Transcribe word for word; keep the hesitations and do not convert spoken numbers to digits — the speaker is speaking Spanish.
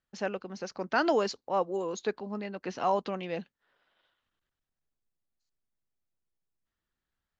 O sea, lo que me estás contando o es, o, o estoy confundiendo que es a otro nivel.